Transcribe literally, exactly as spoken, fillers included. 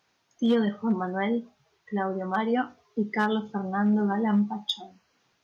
Tío de Juan Manuel, Claudio Mario y Carlos Fernando Galán Pachón.